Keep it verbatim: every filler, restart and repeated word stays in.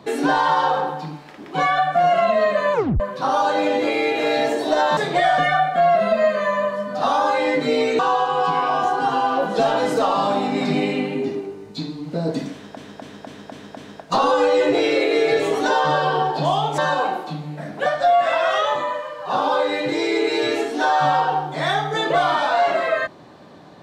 Love. All you need is love. Together. All you need is love. Love is all you need. All you need is love. All you need is love. Everybody.